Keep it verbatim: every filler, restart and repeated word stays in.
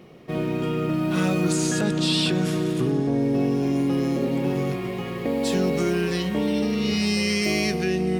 I was such a fool to believe in